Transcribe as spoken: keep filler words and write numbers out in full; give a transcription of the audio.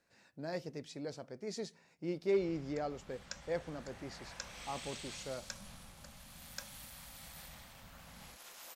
να έχετε υψηλές απαιτήσεις, ή και οι ίδιοι άλλωστε έχουν απαιτήσεις από τις